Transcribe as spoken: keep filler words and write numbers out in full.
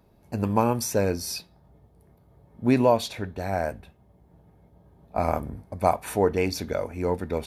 And the mom says, we lost her dad um, about four days ago. He overdosed